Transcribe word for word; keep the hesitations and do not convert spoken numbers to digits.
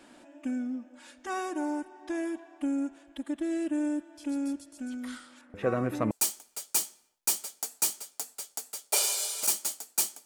Siadamy w samochodzie.